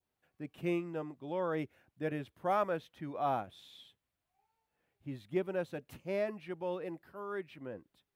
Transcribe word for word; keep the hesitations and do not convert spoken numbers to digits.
the kingdom glory that is promised to us. He's given us a tangible encouragement.